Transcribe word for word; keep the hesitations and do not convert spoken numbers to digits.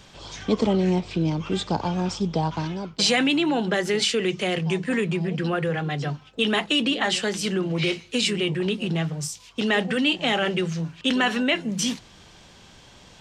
J'ai mon bazin sur le terre depuis le début du mois de Ramadan. Il m'a aidé à choisir le modèle et je lui ai donné une avance. Il m'a donné un rendez-vous. Il m'avait même dit